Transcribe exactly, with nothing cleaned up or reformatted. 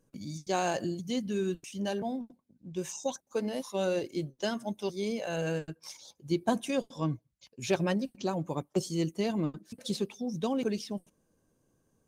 il y a l'idée de finalement de faire connaître et d'inventorier euh, des peintures germaniques, là on pourra préciser le terme, qui se trouvent dans les collections